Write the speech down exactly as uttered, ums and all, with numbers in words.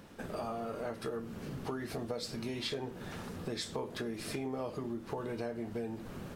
Uh, after a brief investigation, they spoke to a female who reported having been